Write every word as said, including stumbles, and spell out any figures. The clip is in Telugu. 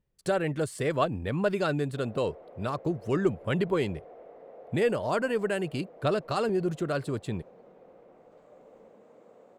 రెస్టారెంట్లో సేవ నెమ్మదిగా అందించడంతో నాకు వొళ్ళు మండిపోయింది. నేను ఆర్డర్ ఇవ్వడానికి కలకాలం ఎదురుచూడాల్సి వచ్చింది.